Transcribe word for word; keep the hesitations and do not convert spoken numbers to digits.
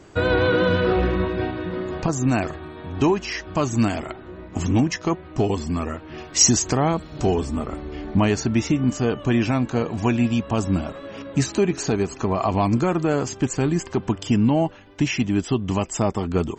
Познер. Дочь Познера. Внучка Познера. Сестра Познера. Моя собеседница – парижанка Валерий Познер. Историк советского авангарда, специалистка по кино тысяча девятьсот двадцатых годов.